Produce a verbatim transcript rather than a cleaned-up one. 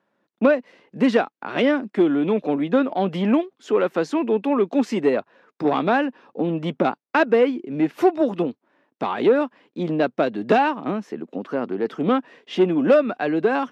Ouais, déjà, rien que le nom qu'on lui donne en dit long sur la façon dont on le considère. Pour un mâle, on ne dit pas abeille, mais faux-bourdon. Par ailleurs, il n'a pas de dard, hein, c'est le contraire de l'être humain. Chez nous, l'homme a le dard